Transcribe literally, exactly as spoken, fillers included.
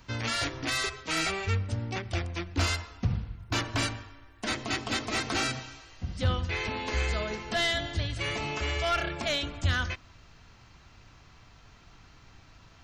Yo soy feliz porque en